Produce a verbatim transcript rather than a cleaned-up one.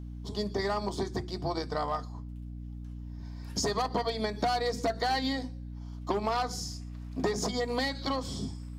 los que integramos este equipo de trabajo. Se va a pavimentar esta calle con más de cien metros